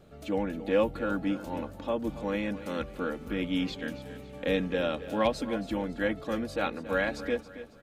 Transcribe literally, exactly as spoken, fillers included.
joining Dale Kirby on a public land hunt for a Big Eastern. And uh, we're also going to join Greg Clements out in Nebraska.